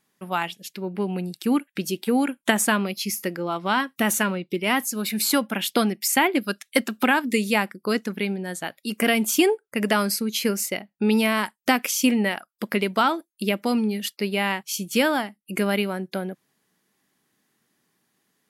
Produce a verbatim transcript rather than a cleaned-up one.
важно, чтобы был маникюр, педикюр, та самая чистая голова, та самая эпиляция. В общем, все, про что написали, вот это правда я какое-то время назад. И карантин, когда он случился, меня так сильно поколебал. Я помню, что я сидела и говорила Антону: